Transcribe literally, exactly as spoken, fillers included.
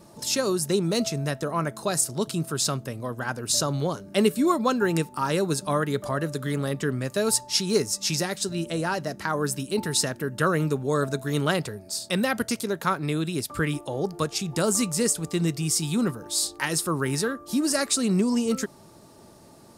shows, they mention that they're on a quest looking for something, or rather someone. And if you were wondering if Aya was already a part of the Green Lantern mythos, she is. She's actually the A I that powers the Interceptor during the War of the Green Lanterns. And that particular continuity is pretty old, but she does exist within the D C universe. As for Razor, he was actually newly introduced